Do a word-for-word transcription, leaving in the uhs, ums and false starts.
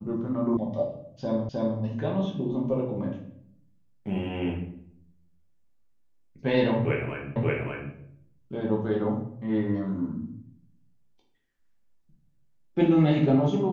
Creo que no lo como tal. Sean, sean mexicanos y lo usan para comer. Pero, Bueno, bueno, bueno, bueno. pero, pero, em, pero los mexicanos solo